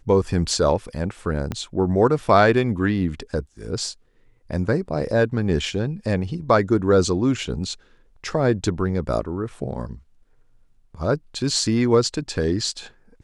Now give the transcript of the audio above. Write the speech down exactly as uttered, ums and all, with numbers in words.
Both himself and friends were mortified and grieved at this, and they by admonition, and he by good resolutions, tried to bring about a reform. But to see was to taste,